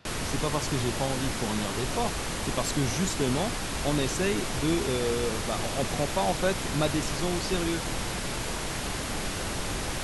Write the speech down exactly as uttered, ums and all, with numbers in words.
C'est pas parce que j'ai pas envie de fournir d'efforts, c'est parce que justement, on essaye de... Euh, bah, on prend pas en fait ma décision au sérieux.